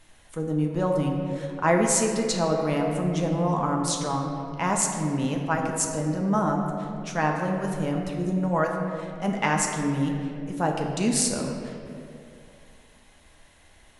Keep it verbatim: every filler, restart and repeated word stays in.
For the new building, I received a telegram from General Armstrong asking me if I could spend a month traveling with him through the North and asking me if I could do so